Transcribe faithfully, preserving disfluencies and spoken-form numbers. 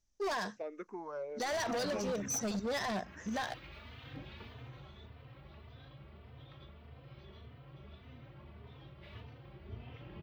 لا عندكم لا لا بقول لك ايه سيئه. لا